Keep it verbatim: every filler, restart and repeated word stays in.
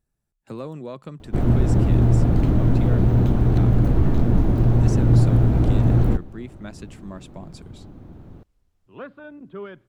Hello and welcome to the Quiz Kids from O T R dot com. This episode will begin after a brief message from our sponsors. Listen to it